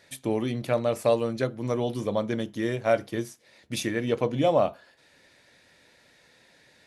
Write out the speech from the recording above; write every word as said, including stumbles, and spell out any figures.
doğru imkanlar sağlanacak. Bunlar olduğu zaman demek ki herkes bir şeyleri yapabiliyor ama